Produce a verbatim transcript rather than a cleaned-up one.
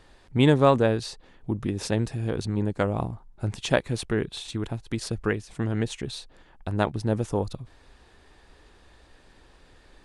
Mina Valdez would be the same to her as Mina Garral, and to check her spirits she would have to be separated from her mistress, and that was never thought of.